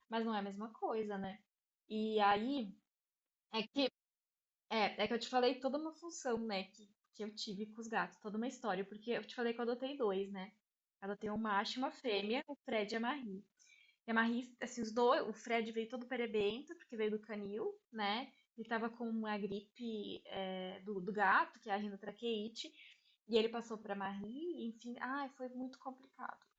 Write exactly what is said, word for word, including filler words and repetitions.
mas não é a mesma coisa, né? E aí é que é, é que eu te falei toda uma função, né, que, que eu tive com os gatos, toda uma história, porque eu te falei que eu adotei dois, né? Adotei um macho e uma fêmea, o Fred e a Marie. E a Marie, assim, os dois, o Fred veio todo perebento, porque veio do canil, né? Ele tava com a gripe é, do, do gato, que é a rinotraqueite, e ele passou pra Marie, enfim, ai, foi muito complicado.